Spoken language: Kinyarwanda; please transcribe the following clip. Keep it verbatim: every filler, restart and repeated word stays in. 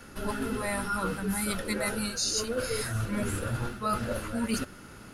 ngo kuba yahabwa amahirwe na benshi mu bakurikira